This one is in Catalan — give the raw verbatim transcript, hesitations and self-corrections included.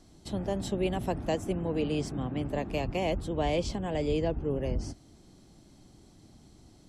Són tan sovint afectats d'immobilisme, mentre que aquests obeeixen a la llei del progrés.